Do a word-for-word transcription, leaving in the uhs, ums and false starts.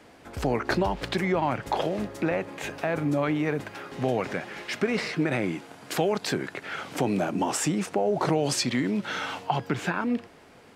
Vor knapp drei Jahren komplett erneuert worden. Sprich, wir haben die Vorzüge von einem Massivbau, grosse Räume, aber